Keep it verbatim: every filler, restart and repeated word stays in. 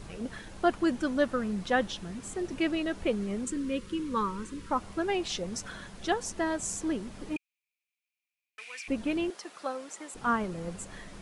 but with delivering judgments and giving opinions and making laws and proclamations, just as sleep was beginning to close his eyelids,